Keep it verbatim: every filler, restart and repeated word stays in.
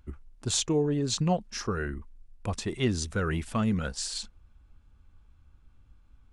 The story is not true, but it is very famous.